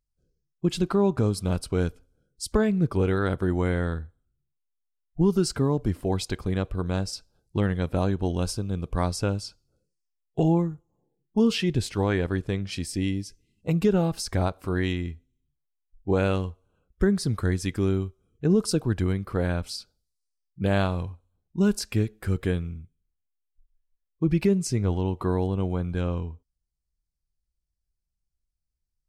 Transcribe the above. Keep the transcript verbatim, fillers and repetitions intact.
which the girl goes nuts with, spraying the glitter everywhere. Will this girl be forced to clean up her mess, learning a valuable lesson in the process? Or will she destroy everything she sees and get off scot-free? Well, bring some crazy glue. It looks like we're doing crafts. Now, let's get cooking. We begin seeing a little girl in a window.